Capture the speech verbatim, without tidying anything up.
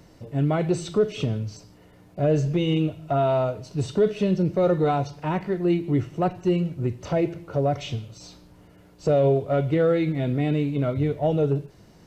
and my descriptions as being uh, descriptions and photographs accurately reflecting the type collections. So uh, Gary and Manny, you know, you all know the